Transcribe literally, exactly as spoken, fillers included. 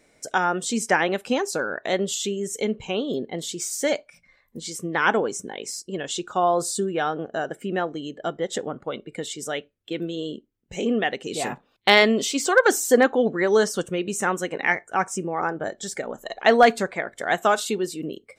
um, she's dying of cancer and she's in pain and she's sick and she's not always nice. You know, she calls Soo Young, uh, the female lead, a bitch at one point because she's like, give me pain medication. Yeah. And she's sort of a cynical realist, which maybe sounds like an oxymoron, but just go with it. I liked her character. I thought she was unique.